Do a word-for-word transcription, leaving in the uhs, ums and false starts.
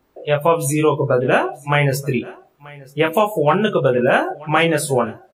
f of zero க்கு பதிலா minus three, f of one க்கு பதிலா minus one.